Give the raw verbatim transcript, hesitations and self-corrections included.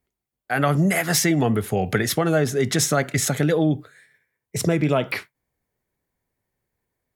and I've never seen one before, but it's one of those, it just like, it's like a little, it's maybe like